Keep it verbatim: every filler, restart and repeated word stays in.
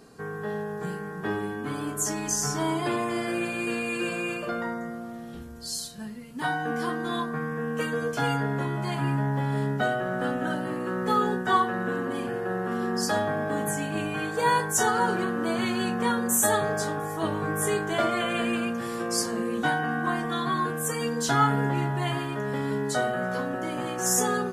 最痛的傷